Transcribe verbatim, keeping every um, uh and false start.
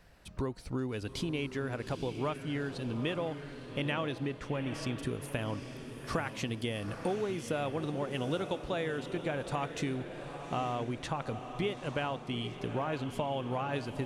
Broke through as a teenager, had a couple of rough years in the middle, and now in his mid-twenties seems to have found traction again. Always uh, one of the more analytical players, good guy to talk to. Uh, we talk a bit about the, the rise and fall and rise of his